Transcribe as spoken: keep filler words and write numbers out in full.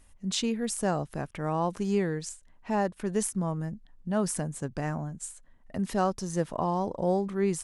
and she herself, after all the years, had for this moment no sense of balance, and felt as if all old reason